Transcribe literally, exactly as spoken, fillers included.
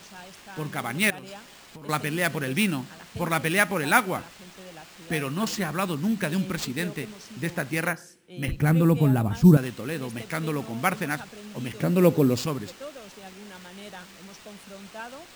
por Cabañeros, por la pelea por el vino, por la pelea por el agua, pero no se ha hablado nunca de un presidente de esta tierra mezclándolo con la basura de Toledo, mezclándolo con Bárcenas o mezclándolo con los sobres.